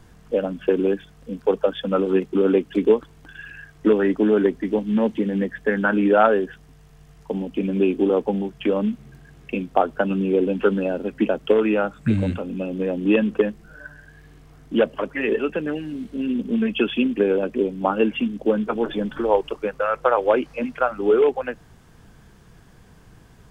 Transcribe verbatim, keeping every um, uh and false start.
de aranceles de importación a los vehículos eléctricos. Los vehículos eléctricos no tienen externalidades como tienen vehículos a combustión que impactan a nivel de enfermedades respiratorias, que uh-huh. contaminan el medio ambiente. Y aparte de eso, tener un, un, un hecho simple, ¿verdad? Que más del cincuenta por ciento de los autos que entran al Paraguay entran luego con el